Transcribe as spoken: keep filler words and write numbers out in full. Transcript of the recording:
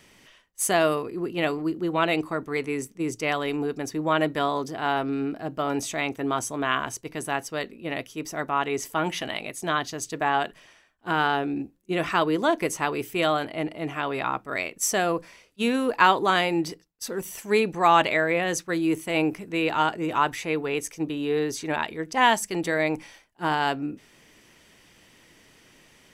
So, you know, we, we want to incorporate these these daily movements. We want to build um, a bone strength and muscle mass because that's what, you know, keeps our bodies functioning. It's not just about, um, you know, how we look. It's how we feel and, and, and how we operate. So you outlined sort of three broad areas where you think the uh, the Obshe weights can be used, you know, at your desk and during um